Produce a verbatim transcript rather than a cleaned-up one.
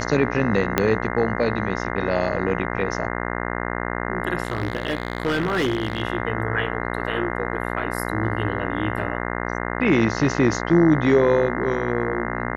sto riprendendo, è tipo un paio di mesi che la, l'ho ripresa. Interessante. E come mai dici che non hai molto tempo, che fai studi nella vita? Sì, sì, sì, studio, eh,